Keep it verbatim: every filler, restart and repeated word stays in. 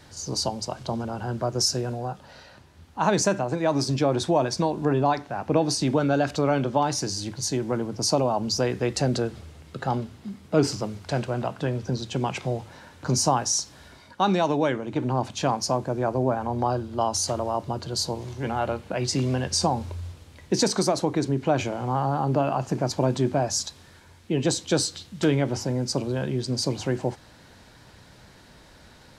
So the songs like Domino, Home by the Sea and all that. Having said that, I think the others enjoyed as well. It's not really like that. But obviously, when they're left to their own devices, as you can see really with the solo albums, they, they tend to become, both of them tend to end up doing things which are much more concise. I'm the other way, really. Given half a chance, I'll go the other way. And on my last solo album, I did a sort of, you know, I had an eighteen minute song. It's just because that's what gives me pleasure, and I, and I think that's what I do best. You know, just, just doing everything and sort of, you know, using the sort of three, four...